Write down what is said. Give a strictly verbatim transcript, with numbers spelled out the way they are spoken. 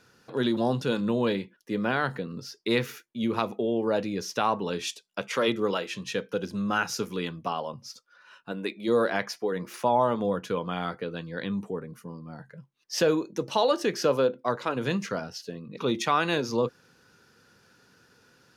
really want to annoy the Americans if you have already established a trade relationship that is massively imbalanced and that you're exporting far more to America than you're importing from America. So the politics of it are kind of interesting. China is looking